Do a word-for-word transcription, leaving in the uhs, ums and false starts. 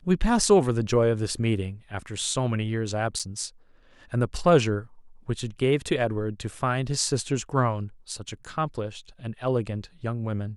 We pass over the joy of this meeting after so many years' absence, and the pleasure which it gave to Edward to find his sisters grown such accomplished and elegant young women.